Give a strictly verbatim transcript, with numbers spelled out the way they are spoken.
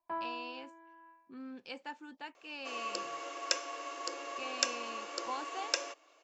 es mm, esta fruta que, que cocen